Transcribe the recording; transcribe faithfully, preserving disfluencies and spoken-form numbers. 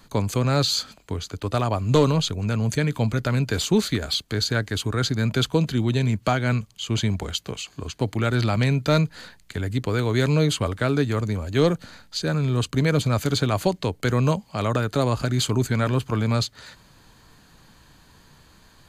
con zonas pues de total abandono, según denuncian, y completamente sucias, pese a que sus residentes contribuyen y pagan sus impuestos. Los populares lamentan que el equipo de gobierno y su alcalde, Jordi Mayor, sean los primeros en hacerse la foto, pero no a la hora de trabajar y solucionar los problemas